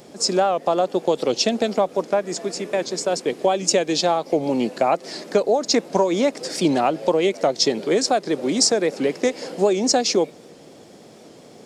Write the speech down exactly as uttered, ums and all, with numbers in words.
La Palatul Cotroceni pentru a purta discuții pe acest aspect. Coaliția deja a comunicat că orice proiect final, proiect accentuez, va trebui să reflecte voința și